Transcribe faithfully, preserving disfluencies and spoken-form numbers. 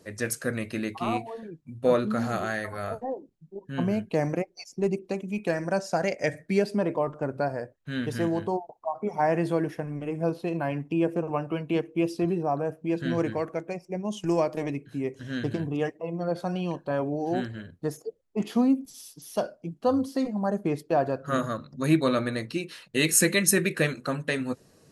Adjust करने के लिए हाँ कि वही, बॉल उसमें कहाँ ये आएगा। होता है, वो हम्म हमें हम्म कैमरे में इसलिए दिखता है क्योंकि कैमरा सारे एफ पी एस में रिकॉर्ड करता है। हम्म जैसे वो हम्म तो काफी हाई रेजोल्यूशन, मेरे ख्याल से नाइंटी या फिर one twenty F P S से भी ज्यादा एफ पी एस में हम्म वो हम्म रिकॉर्ड करता है, इसलिए हमें वो स्लो आते हुए दिखती है। हम्म लेकिन हम्म रियल टाइम में वैसा नहीं होता है, वो हम्म हम्म जैसे कुछ हुई स- एकदम से हमारे फेस पे आ जाती हाँ है। हाँ, वही बोला मैंने कि एक सेकंड से भी कम कम टाइम होता